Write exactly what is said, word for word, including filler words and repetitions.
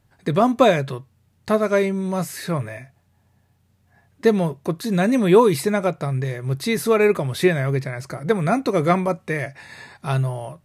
で、ヴァンパイアと戦いますよね。でも、こっち何も用意してなかったんで、もう血吸われるかもしれないわけじゃないですか。でも、なんとか頑張って、あの、